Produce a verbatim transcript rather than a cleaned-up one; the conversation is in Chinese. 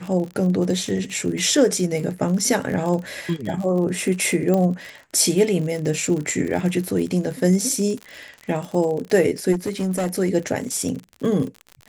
后更多的是属于设计那个方向，然后然后去取用企业里面的数据，然后去做一定的分析，然后对，所以最近在做一个转型。嗯，